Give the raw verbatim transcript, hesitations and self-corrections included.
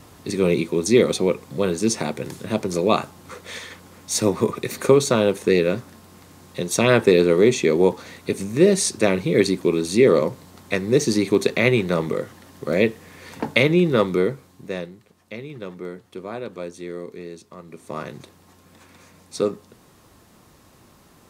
is going to equal zero. So what, when does this happen? It happens a lot. So if cosine of theta and sine of theta is a ratio, well, if this down here is equal to zero, and this is equal to any number, right? Any number, then, any number divided by zero is undefined. So